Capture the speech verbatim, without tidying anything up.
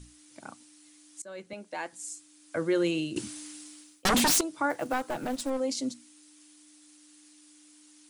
Go. So I think that's a really interesting part about that mental relationship.